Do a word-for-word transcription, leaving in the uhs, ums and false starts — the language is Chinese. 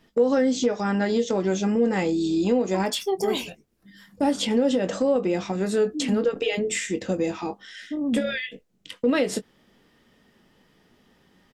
我很喜欢的一首就是木乃伊，因为我觉得他前奏写，他前奏写的特别好，就是前奏的编曲特别好，就是我每次